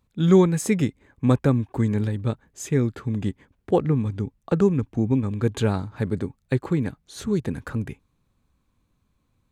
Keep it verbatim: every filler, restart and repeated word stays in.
ꯂꯣꯟ ꯑꯁꯤꯒꯤ ꯃꯇꯝ ꯀꯨꯏꯅ ꯂꯩꯕ ꯁꯦꯜ-ꯊꯨꯝꯒꯤ ꯄꯣꯠꯂꯨꯝ ꯑꯗꯨ ꯑꯗꯣꯝꯅ ꯄꯨꯕ ꯉꯝꯒꯗ꯭ꯔꯥ ꯍꯥꯏꯕꯗꯨ ꯑꯩꯈꯣꯏꯅ ꯁꯣꯏꯗꯅ ꯈꯪꯗꯦ꯫